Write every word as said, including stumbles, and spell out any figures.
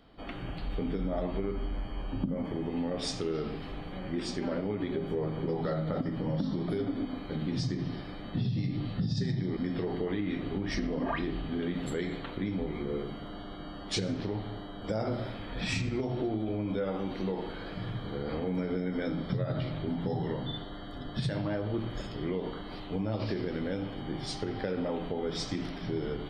Sunt în Alvâr, în dumneavoastră este mai mult decât o localitate cunoscută este și sediul Mitropoliei Ușilor de Ritvechi, primul uh, centru, dar și locul unde a avut loc uh, un eveniment tragic, un pogrom. Și a mai avut loc un alt eveniment despre care mi-au povestit uh,